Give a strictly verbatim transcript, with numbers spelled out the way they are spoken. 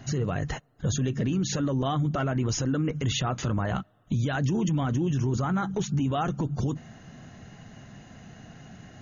से रिवायत है, रसूल करीम सल्लल्लाहु तआला अलैहि वसल्लम ने इरशाद फरमाया, याजूज माजूज रोजाना उस दीवार को खोद